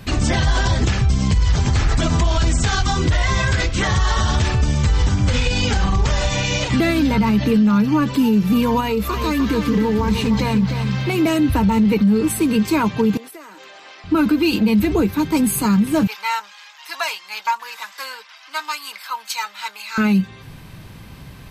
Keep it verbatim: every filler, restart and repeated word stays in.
Done. The Voice of America. vê o a. Đây là Đài Tiếng Nói Hoa Kỳ vê o a phát thanh từ thủ đô Washington. Linh Đan và Ban Việt ngữ xin kính chào quý thính giả. Mời quý vị đến với buổi phát thanh sáng giờ Việt Nam thứ Bảy ngày ba mươi tháng tư năm hai nghìn không trăm hai mươi hai.